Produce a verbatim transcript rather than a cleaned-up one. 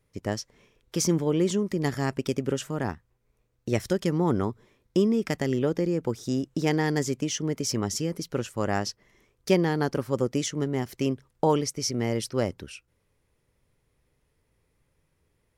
και συμβολίζουν την αγάπη και την προσφορά. Γι' αυτό και μόνο είναι η καταλληλότερη εποχή για να αναζητήσουμε τη σημασία της προσφοράς και να ανατροφοδοτήσουμε με αυτήν όλες τις ημέρες του έτους.